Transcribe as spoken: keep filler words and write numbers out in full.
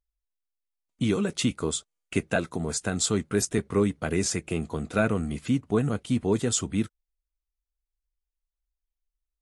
Y hola chicos, ¿qué tal cómo están? Soy Preste Pro y parece que encontraron mi feed. Bueno, aquí voy a subir